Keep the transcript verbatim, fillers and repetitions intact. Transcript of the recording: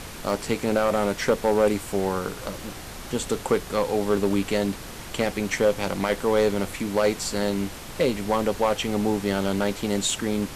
uh, taking it out on a trip already for uh, just a quick uh, over the weekend camping trip. Had a microwave and a few lights, and hey, wound up watching a movie on a nineteen inch screen